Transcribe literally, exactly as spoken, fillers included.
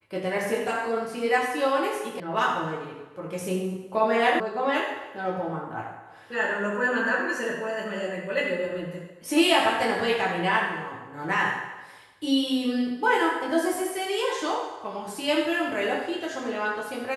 que tener ciertas consideraciones y que no va a poder ir, porque sin comer, puede comer, no lo puedo mandar. Claro, no lo puede mandar porque se le puede desmayar en el colegio, obviamente. Sí, aparte no puede caminar, no, no nada. Y bueno, entonces ese día yo, como siempre, un relojito, yo me levanto siempre